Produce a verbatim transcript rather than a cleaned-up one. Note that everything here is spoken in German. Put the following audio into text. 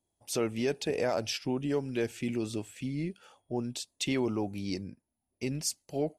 absolvierte er ein Studium der Philosophie und Theologie in Innsbruck